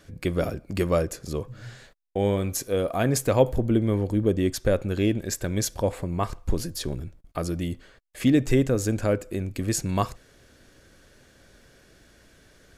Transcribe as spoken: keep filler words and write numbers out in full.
Gewalt, Gewalt so. Und äh, eines der Hauptprobleme, worüber die Experten reden, ist der Missbrauch von Machtpositionen. Also die viele Täter sind halt in gewissen Macht